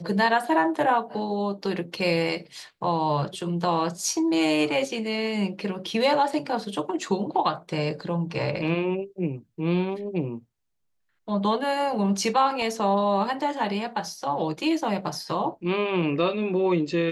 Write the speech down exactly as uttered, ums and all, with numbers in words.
그 나라 사람들하고 또 이렇게 어, 좀 더 친밀해지는 그런 기회가 생겨서 조금 좋은 것 같아. 그런 게. 음, 음. 어, 너는 그럼 지방에서 한 달 살이 해봤어? 어디에서 해봤어? 음, 나는 뭐 이제